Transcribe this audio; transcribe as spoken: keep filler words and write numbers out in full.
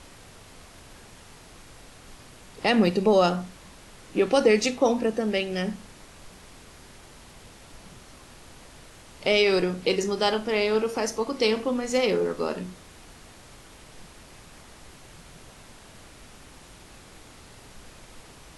É muito boa. E o poder de compra também, né? É euro. Eles mudaram pra euro faz pouco tempo, mas é euro agora.